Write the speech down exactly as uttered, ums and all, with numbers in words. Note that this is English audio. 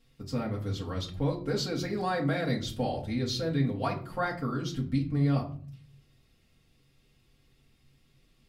The time of his arrest, quote, "This is Eli Manning's fault. He is sending white crackers to beat me up."